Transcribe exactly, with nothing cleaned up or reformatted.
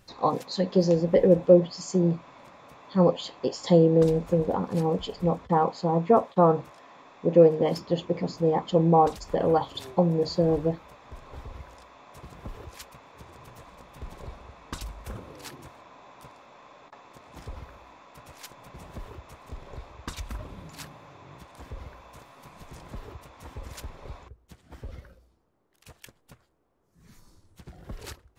on, so it gives us a bit of a boost to see how much it's taming and things like that, and how much it's knocked out. So I've dropped on we're doing this just because of the actual mods that are left on the server.